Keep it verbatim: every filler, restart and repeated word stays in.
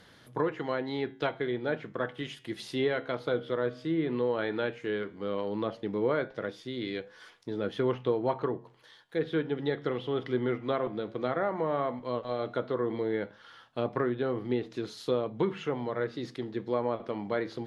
Впрочем, они так или иначе практически все касаются России, ну а иначе у нас не бывает. России, не знаю, всего, что вокруг. Сегодня в некотором смысле международная панорама, которую мы проведем вместе с бывшим российским дипломатом Борисом